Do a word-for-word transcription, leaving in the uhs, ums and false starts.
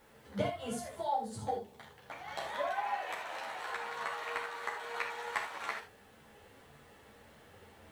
That is false hope.